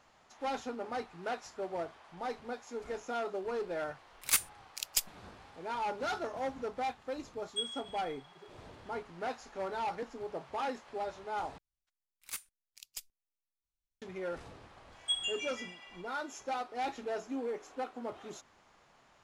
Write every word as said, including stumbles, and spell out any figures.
Splash on the Mike Mexico, but Mike Mexico gets out of the way there. And now another over-the-back face splash. This time by Mike Mexico. Now hits him with a body splash now. Here. It's just non-stop action as you would expect from a Crusader.